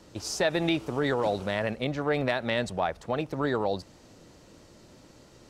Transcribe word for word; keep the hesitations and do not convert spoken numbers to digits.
A seventy-three-year-old man and injuring that man's wife. twenty-three-year-olds